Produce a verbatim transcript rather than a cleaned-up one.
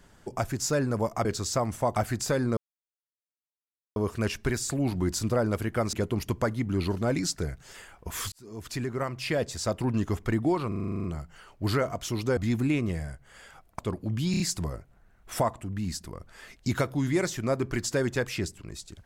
официального, сам факт официального, значит, пресс-службы Центральноафриканской о том, что погибли журналисты, в, в телеграм-чате сотрудников Пригожина уже обсуждают объявление автор убийства, факт убийства, и какую версию надо представить общественности.